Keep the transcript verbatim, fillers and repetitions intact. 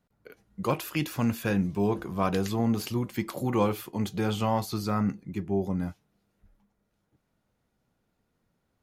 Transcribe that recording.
Gottfried von Fellenburg war der Sohn des Ludwig Rudolf und der Jeanne Suzanne, geb.